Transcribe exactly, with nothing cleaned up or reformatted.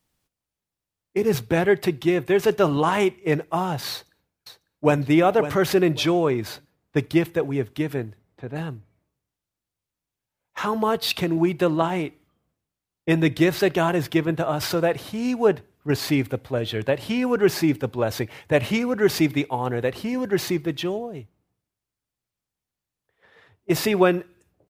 It is better to give. There's a delight in us when the other when, person enjoys the gift that we have given to them. How much can we delight in the gifts that God has given to us so that He would receive the pleasure, that He would receive the blessing, that He would receive the honor, that He would receive the joy? You see, when